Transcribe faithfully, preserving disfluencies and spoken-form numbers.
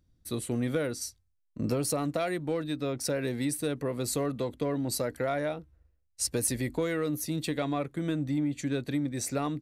Sos Univers, ndërsa antari i bordit të kësaj reviste, profesor doktor Musa Kraja, specifikoi rëndësinë që ka marrë ky mendim i qytetërimit islam